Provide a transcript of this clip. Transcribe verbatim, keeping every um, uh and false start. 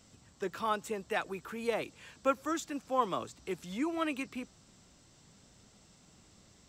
the content that we create. But first and foremost, if you want to get people